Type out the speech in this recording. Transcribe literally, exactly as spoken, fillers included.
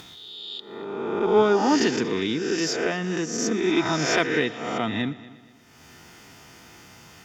Roy wanted to believe that his friend had simply become separate from him.